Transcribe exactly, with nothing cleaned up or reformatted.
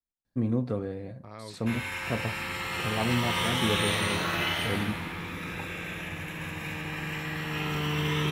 minutos que Ah, ok. somos capaces, hablamos más rápido que, que el